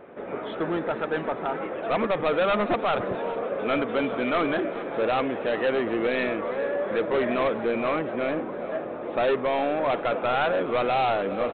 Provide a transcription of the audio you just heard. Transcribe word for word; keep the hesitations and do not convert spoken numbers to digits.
Testemunho está sabendo passar. Vamos a fazer a nossa parte. Não depende de nós, né? Esperamos que aqueles que vêm depois de nós, né, saibam acatar, vai lá.